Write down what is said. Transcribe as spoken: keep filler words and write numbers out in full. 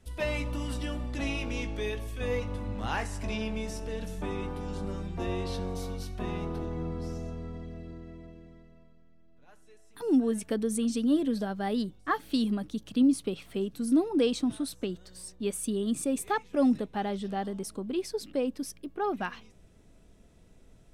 Feitos de um crime perfeito, mas crimes perfeitos não deixam suspeitos. A música dos Engenheiros do Havaí afirma que crimes perfeitos não deixam suspeitos, e a ciência está pronta para ajudar a descobrir suspeitos e provar.